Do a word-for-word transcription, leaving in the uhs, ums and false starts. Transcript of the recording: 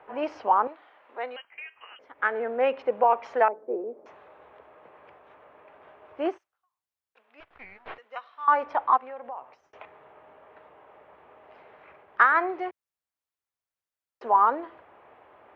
this one, when you and you make the box like this, this is the height of your box. And this one